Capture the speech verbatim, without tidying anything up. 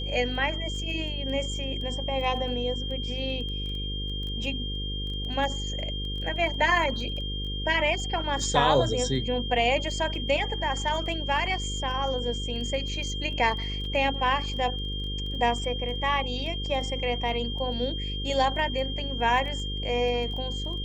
é mais nesse, nesse, nessa pegada mesmo de, de umas. Na verdade, parece que é uma sala Salas, dentro assim. de um prédio, só que dentro da sala tem várias salas, assim, não sei te explicar. Tem a parte da, da secretaria, que é a secretária em comum, e lá pra dentro tem vários é, consultórios.